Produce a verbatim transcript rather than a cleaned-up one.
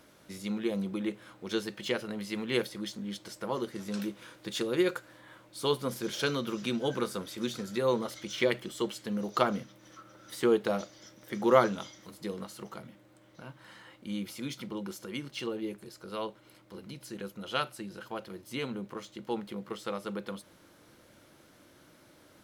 земли, они были уже запечатаны в земле, Всевышний лишь доставал их из земли, то человек создан совершенно другим образом. Всевышний сделал нас печатью собственными руками. Все это фигурально он сделал нас руками. Да? И Всевышний благословил человека и сказал плодиться и размножаться, и захватывать землю. Помните, мы в прошлый раз об этом